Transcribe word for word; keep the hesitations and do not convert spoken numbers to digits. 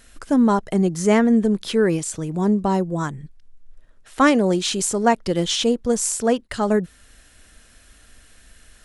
took them up and examined them curiously one by one. Finally, she selected a shapeless, slate-colored